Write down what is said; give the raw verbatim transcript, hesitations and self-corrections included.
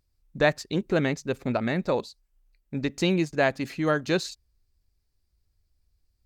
that implements the fundamentals. And the thing is that if you are just